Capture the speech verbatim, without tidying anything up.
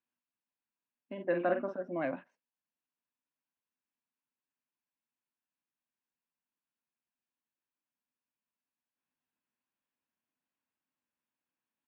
Intentar cosas nuevas.